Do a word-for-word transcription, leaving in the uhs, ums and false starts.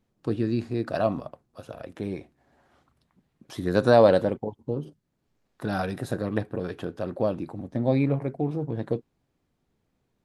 Pues yo dije, caramba, o sea, hay que, si se trata de abaratar costos, claro, hay que sacarles provecho tal cual. Y como tengo ahí los recursos, pues hay que